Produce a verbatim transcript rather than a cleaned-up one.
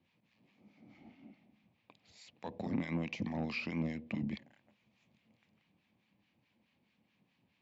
спокойной ночи малыши на ютубе